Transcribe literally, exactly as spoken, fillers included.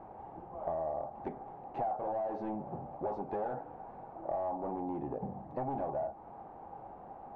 uh, the capitalizing wasn't there um, when we needed it, and we know that.